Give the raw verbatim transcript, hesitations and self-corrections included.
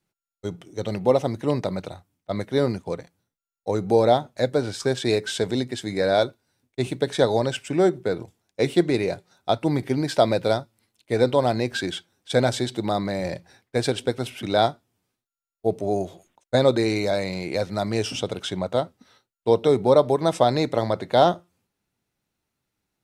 Για τον Ιμπόρα θα μικρύνουν τα μέτρα. Θα μικρύνουν οι χώροι. Ο Ιμπόρα έπαιζε στη θέση έξι σε Σεβίλη και στη Βιγεράλ και έχει παίξει αγώνες υψηλού επίπεδου. Έχει εμπειρία. Αν του μικρύνεις τα μέτρα και δεν τον ανοίξεις σε ένα σύστημα με τέσσερις παίκτες ψηλά, όπου φαίνονται οι αδυναμίες του στα τρεξίματα, τότε ο Ιμπόρα μπορεί να φανεί πραγματικά